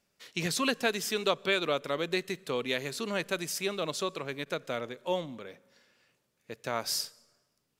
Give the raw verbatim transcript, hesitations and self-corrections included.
Y Jesús le está diciendo a Pedro a través de esta historia, Jesús nos está diciendo a nosotros en esta tarde, hombre, estás